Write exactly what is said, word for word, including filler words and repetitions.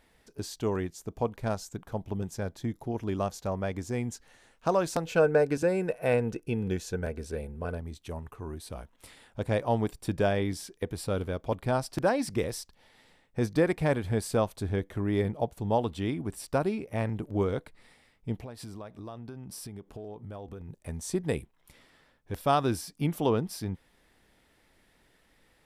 A Story. It's the podcast that complements our two quarterly lifestyle magazines, Hello Sunshine Magazine and In Noosa Magazine. My name is John Caruso. Okay, on with today's episode of our podcast. Today's guest has dedicated herself to her career in ophthalmology with study and work in places like London, Singapore, Melbourne and Sydney. Her father's influence in